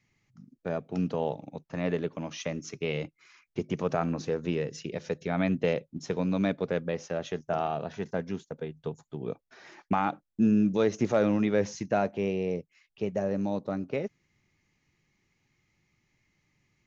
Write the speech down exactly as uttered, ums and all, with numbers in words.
per appunto ottenere delle conoscenze che, che ti potranno servire. Sì, effettivamente, secondo me potrebbe essere la scelta, la scelta giusta per il tuo futuro. Ma mh, vorresti fare un'università che, che è da remoto anche?